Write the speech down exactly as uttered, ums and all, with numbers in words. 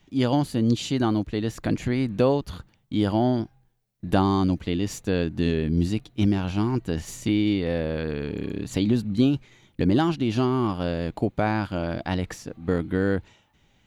iront se nicher dans nos playlists country, d'autres iront dans nos playlists de musique émergente. C'est, euh, ça illustre bien le mélange des genres euh, qu'opère euh, Alex Burger.